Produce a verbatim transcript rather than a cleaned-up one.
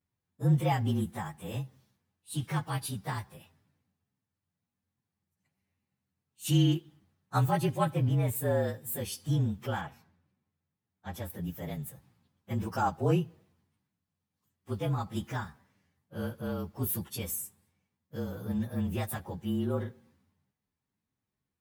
între abilitate și capacitate. Și am face foarte bine să, să știm clar această diferență, pentru că apoi putem aplica uh, uh, cu succes uh, în, în viața copiilor